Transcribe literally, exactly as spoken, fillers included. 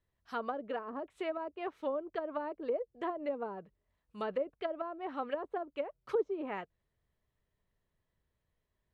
हमर ग्राहक सेवाकेँ फोन करबाक लेल धन्यवाद। मदति करबामे हमरा सभकेँ खुशी होयत।